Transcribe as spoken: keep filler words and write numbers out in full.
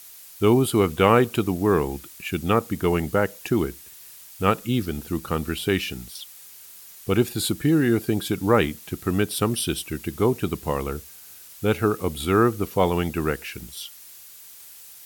Those who have died to the world should not be going back to it, not even through conversations. But if the superior thinks it right to permit some sister to go to the parlor, let her observe the following directions.